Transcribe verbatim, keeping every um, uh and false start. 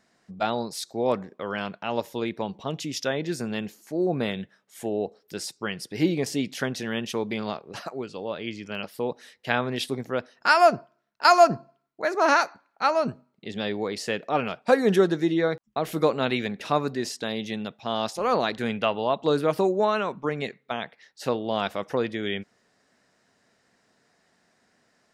balanced squad around Alaphilippe on punchy stages, and then four men for the sprints. But here you can see Trentin Renshaw being like, that was a lot easier than I thought. Cavendish looking for a, Alan, Alan, where's my hat? Alan, is maybe what he said. I don't know. Hope you enjoyed the video. I'd forgotten I'd even covered this stage in the past. I don't like doing double uploads, but I thought, why not bring it back to life? I'll probably do it in